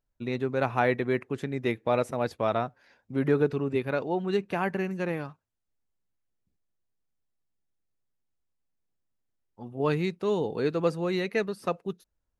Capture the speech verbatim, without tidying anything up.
लिए जो मेरा हाइट वेट कुछ नहीं देख पा रहा, समझ पा रहा, वीडियो के थ्रू देख रहा है, वो मुझे क्या ट्रेन करेगा? वही तो, वही तो, बस वही है कि बस सब कुछ